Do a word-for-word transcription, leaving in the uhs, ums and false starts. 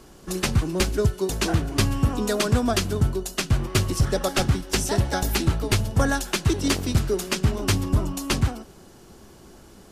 Come on, loco, in the one no my logo. This is the back of it, Santa Fico. Voila, pity fico.